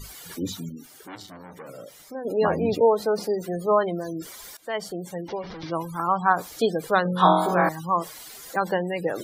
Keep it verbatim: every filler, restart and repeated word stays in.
突袭突袭那个。那你有遇过就是比如说你们在行程过程中，然后他记者突然跑出来，然后要跟那个